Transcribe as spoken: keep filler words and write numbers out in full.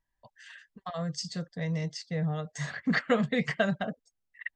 まあ、うちちょっと エヌエイチケー 払ってないから無理かなって。